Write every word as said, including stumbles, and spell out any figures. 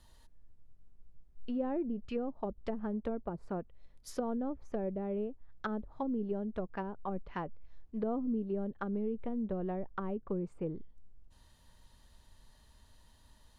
ইয়াৰ দ্বিতীয় সপ্তাহান্তৰ পাছত ছন অফ চৰ্দাৰে আঠশ মিলিয়ন টকা অৰ্থাৎ দহ মিলিয়ন আমেৰিকান ডলাৰ আয় কৰিছিল।